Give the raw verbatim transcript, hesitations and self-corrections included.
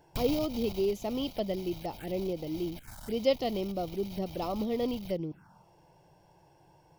ಅಯೋಧ್ಯೆಗೆ ಸಮೀಪದಲ್ಲಿದ್ದ ಅರಣ್ಯದಲ್ಲಿ ತ್ರಿಜಟನೆಂಬ ವೃದ್ಧ ಬ್ರಾಹ್ಮಣನಿದ್ದನು.